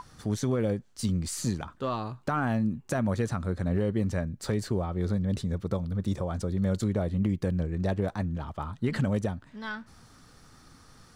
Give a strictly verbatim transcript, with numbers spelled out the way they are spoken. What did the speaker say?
不是为了警示啦。对啊，当然在某些场合可能就会变成催促啊，比如说你那边停着不动，那边低头玩手机，没有注意到已经绿灯了，人家就会按喇叭，也可能会这样。那